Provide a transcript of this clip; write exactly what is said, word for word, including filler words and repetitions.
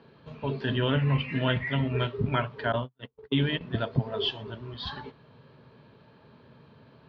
Datos posteriores nos muestran un marcado declive de la población del municipio.